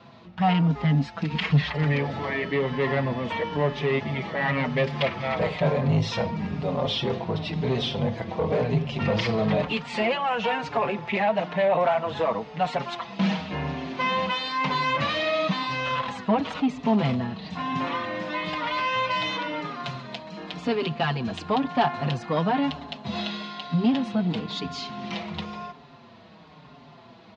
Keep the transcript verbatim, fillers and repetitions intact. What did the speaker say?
Gajemo Temsku i Krištini. Ugovor je bio veganovske ploče i hrana besplatna. Pekare nisam donosio kući, bili su nekako veliki, mazila me. I cela ženska olimpijada peva u ranu zoru, na srpskom. Sportski spomenar. Sa velikanima sporta razgovara Miroslav Nešić.